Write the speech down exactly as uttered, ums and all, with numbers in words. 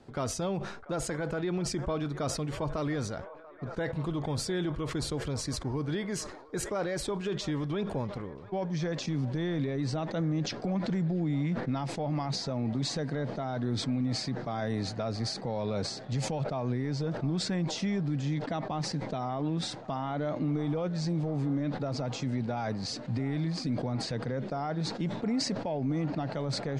Educação da Secretaria Municipal de Educação de Fortaleza. O técnico do Conselho, o professor Francisco Rodrigues, esclarece o objetivo do encontro. O objetivo dele é exatamente contribuir na formação dos secretários municipais das escolas de Fortaleza, no sentido de capacitá-los para um melhor desenvolvimento das atividades deles enquanto secretários e principalmente naquelas questões